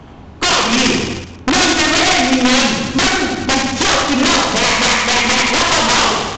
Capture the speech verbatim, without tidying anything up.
ก็ดีมันจะไม่ได้มีเงินมันไปเที่ยวกินเหล้าแดกแดกแดกแดกแล้วก็เมา